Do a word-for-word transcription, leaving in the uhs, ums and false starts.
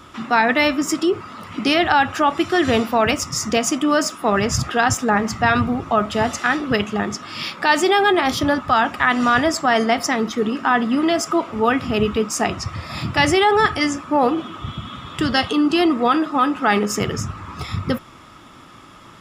Biodiversity. There are tropical rainforests, deciduous forests, grasslands, bamboo orchards, and wetlands. Kaziranga National Park and Manas Wildlife Sanctuary are UNESCO World Heritage Sites. Kaziranga is home to the Indian one-horned rhinoceros. The